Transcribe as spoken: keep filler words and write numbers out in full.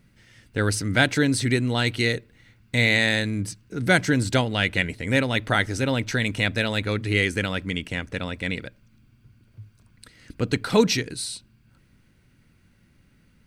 There were some veterans who didn't like it, and veterans don't like anything. They don't like practice. They don't like training camp. They don't like O T As. They don't like mini camp. They don't like any of it. But the coaches